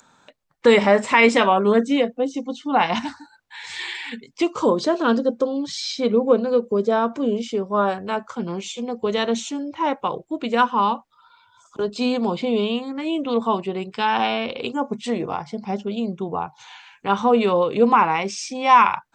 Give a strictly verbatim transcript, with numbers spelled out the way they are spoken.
对，还是猜一下吧，逻辑也分析不出来啊。就口香糖这个东西，如果那个国家不允许的话，那可能是那国家的生态保护比较好，或者基于某些原因。那印度的话，我觉得应该应该不至于吧，先排除印度吧。然后有有马来西亚。